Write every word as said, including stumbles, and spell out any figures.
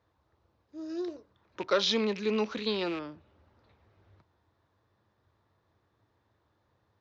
Покажи мне длину хрена.